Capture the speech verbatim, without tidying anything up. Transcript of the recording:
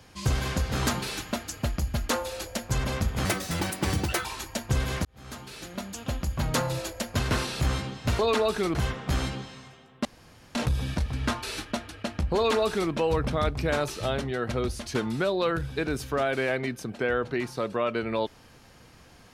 Hello and welcome to the Hello and welcome to the Bulwark Podcast. I'm your host, Tim Miller. It is Friday. I need some therapy, so I brought in an old